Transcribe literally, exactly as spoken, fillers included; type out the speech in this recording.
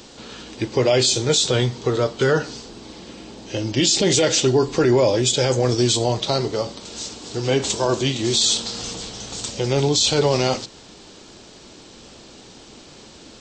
You put ice in this thing, put it up there, and these things actually work pretty well. I used to have one of these a long time ago. They're made for R V use. And then let's head on out.